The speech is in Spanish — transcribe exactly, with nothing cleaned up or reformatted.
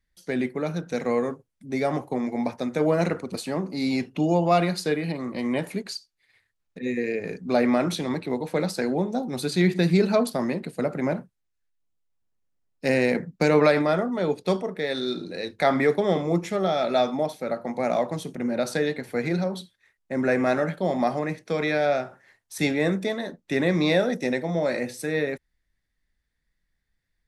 películas de terror, digamos, con, con bastante buena reputación y tuvo varias series en, en Netflix. Eh, Bly Manor, si no me equivoco, fue la segunda. No sé si viste Hill House también, que fue la primera. Eh, pero Bly Manor me gustó porque el, el cambió como mucho la, la atmósfera comparado con su primera serie que fue Hill House. En Bly Manor es como más una historia, si bien tiene, tiene miedo y tiene como ese